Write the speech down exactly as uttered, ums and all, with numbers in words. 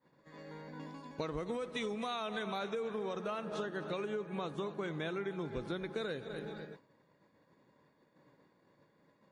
પણ ભગવતી ઉમા અને મહાદેવનું વરદાન છે કે કળયુગમાં જો કોઈ મેલડીનું ભજન કરે